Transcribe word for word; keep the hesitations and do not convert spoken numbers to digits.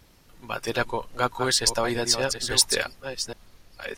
Baterako gakoez eztabaidatzea, bestea.